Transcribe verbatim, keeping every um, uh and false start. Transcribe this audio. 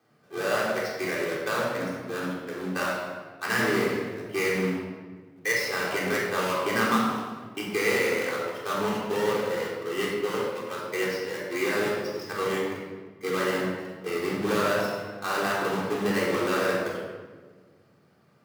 ciudadana que aspira a libertad, que no se pregunta a nadie quién besa, a quién reza o a quién ama, y que apostamos por eh, proyectos, por aquellas actividades que se desarrollen que vayan eh, vinculadas a la promoción de la igualdad de las personas.